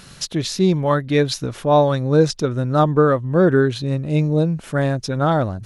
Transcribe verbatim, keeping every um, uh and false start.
Mister Seymour gives the following list of the number of murders in England, France, and Ireland.